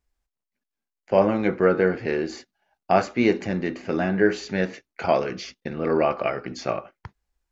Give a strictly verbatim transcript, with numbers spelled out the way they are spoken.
Following a brother of his, Osby attended Philander Smith College in Little Rock, Arkansas.